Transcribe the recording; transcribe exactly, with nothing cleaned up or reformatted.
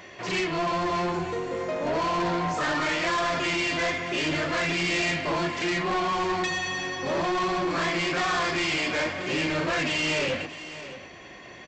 ஓம் சமயாதீத திருவடியே போற்றிவோம். ஓம் மனிதாதீத திருவடியே